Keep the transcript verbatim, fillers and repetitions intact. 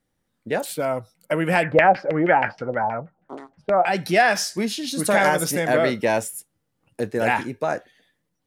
Yep. So, and we've had guests, and we've asked about them. So I guess we should just start asking every boat. guest if they like yeah. to eat butt.